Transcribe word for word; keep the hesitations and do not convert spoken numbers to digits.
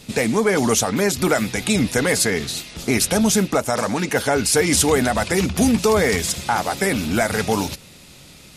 De nueve euros al mes durante quince meses. Estamos en Plaza Ramón y Cajal seis o en abatel punto es. Abatel, la revolución.